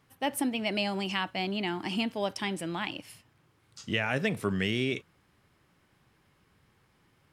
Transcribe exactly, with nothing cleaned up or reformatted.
That's something that may only happen, you know, a handful of times in life. Yeah, I think for me,